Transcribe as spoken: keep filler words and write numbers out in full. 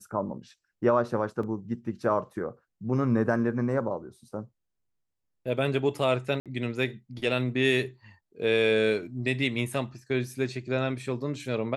kalmamış. Yavaş yavaş da bu gittikçe artıyor. Bunun nedenlerini neye bağlıyorsun sen? Ya bence bu tarihten günümüze gelen bir e, ne diyeyim insan psikolojisiyle şekillenen bir şey olduğunu düşünüyorum ben.